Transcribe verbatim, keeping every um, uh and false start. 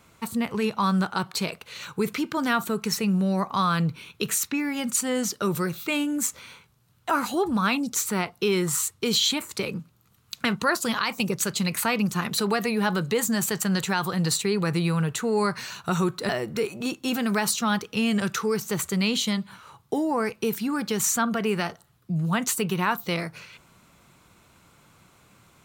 definitely on the uptick, with people now focusing more on experiences over things. Our whole mindset is is shifting. And personally, I think it's such an exciting time. So whether you have a business that's in the travel industry, whether you own a tour, a hotel, uh, even a restaurant in a tourist destination, or if you are just somebody that wants to get out there,